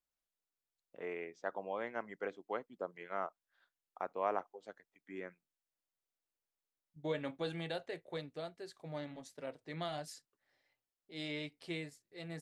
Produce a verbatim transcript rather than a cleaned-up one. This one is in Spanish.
eh, se acomoden a mi presupuesto y también a, a todas las cosas que estoy pidiendo. Bueno, pues mira, te cuento antes como demostrarte más, eh, que es- en